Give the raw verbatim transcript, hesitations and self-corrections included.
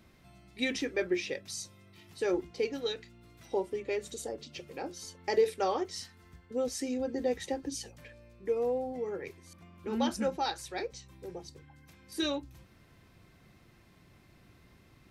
YouTube memberships. So take a look. Hopefully you guys decide to join us. And if not, we'll see you in the next episode. No worries. No mm-hmm. muss, no fuss, right? No muss, no fuss. So